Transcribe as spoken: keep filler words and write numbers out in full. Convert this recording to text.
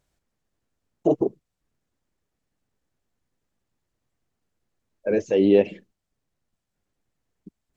अरे सही है।